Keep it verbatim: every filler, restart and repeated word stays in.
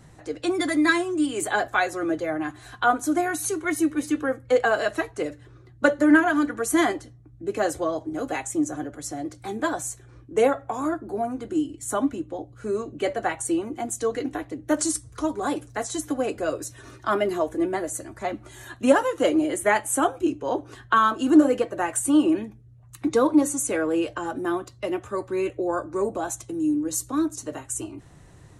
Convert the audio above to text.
Into the nineties, uh, Pfizer and Moderna. Um, so they are super, super, super uh, effective, but they're not one hundred percent because, well, no vaccine's one hundred percent. And thus, there are going to be some people who get the vaccine and still get infected. That's just called life. That's just the way it goes um, in health and in medicine, okay? The other thing is that some people, um, even though they get the vaccine, don't necessarily uh, mount an appropriate or robust immune response to the vaccine.